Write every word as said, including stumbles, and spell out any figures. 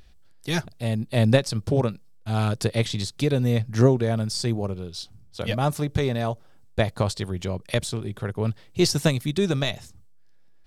Yeah. And and that's important uh, to actually just get in there, drill down and see what it is. So yep. monthly P and L, back cost every job, absolutely critical. And here's the thing, if you do the math,